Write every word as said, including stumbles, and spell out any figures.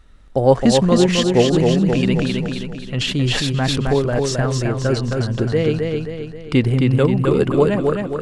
All his All mother scolding and beatings, and she smacked the poor lad soundly a dozen times a day, did him no good whatever.